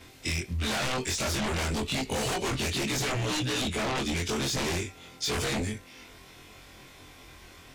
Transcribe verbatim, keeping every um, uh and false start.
eh, Vlado está celebrando aquí. Ojo, porque aquí hay que ser muy delicado, los directores se, se ofenden.